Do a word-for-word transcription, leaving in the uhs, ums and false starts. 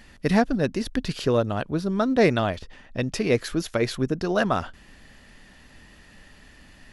It happened that this particular night was a Monday night, and T X was faced with a dilemma.